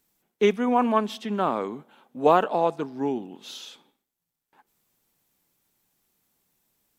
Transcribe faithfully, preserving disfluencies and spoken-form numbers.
Everyone wants to know, what are the rules?